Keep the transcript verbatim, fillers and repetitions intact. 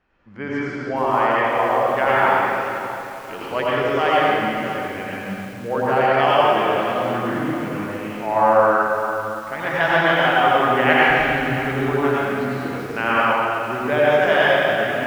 This is why guys, just like the psyche and more dietologists, are kind of having a reaction to the organisms. Now, with that said,